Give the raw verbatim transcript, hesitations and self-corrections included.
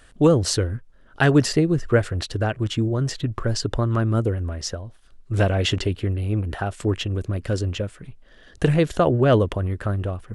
Well, sir, I would say with reference to that which you once did press upon my mother and myself, that I should take your name and have fortune with my cousin Geoffrey, that I have thought well upon your kind offer,